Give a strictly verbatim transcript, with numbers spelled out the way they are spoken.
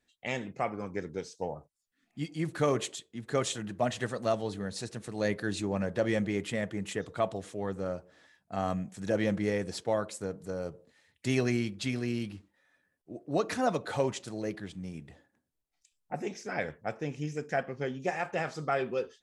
and you're probably going to get a good score. You, you've coached, you've coached at a bunch of different levels. You were an assistant for the Lakers. You won a W N B A championship, a couple for the, um, for the W N B A, the Sparks, the, the D League, G League. What kind of a coach do the Lakers need? I think Snyder. I think he's the type of player you have to have somebody with